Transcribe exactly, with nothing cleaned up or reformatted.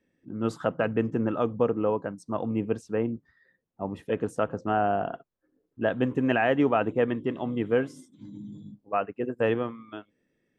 النسخه بتاعت بنتن الاكبر اللي هو كان اسمها اومني فيرس باين، او مش فاكر الصراحه اسمها، لا بنتن العادي وبعد كده بنتن اومني فيرس، وبعد كده تقريبا